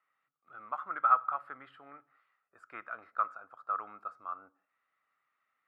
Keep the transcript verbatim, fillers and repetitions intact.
Macht man überhaupt Kaffeemischungen? Es geht eigentlich ganz einfach darum, dass man